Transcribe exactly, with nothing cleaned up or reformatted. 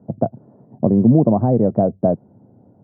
että oli niin kuin muutama häiriökäyttäjä.